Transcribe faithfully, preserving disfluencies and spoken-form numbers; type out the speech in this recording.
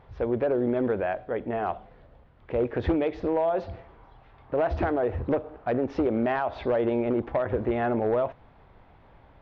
So we better remember that right now. Okay, because who makes the laws? The last time I looked, I didn't see a mouse writing any part of the animal welfare.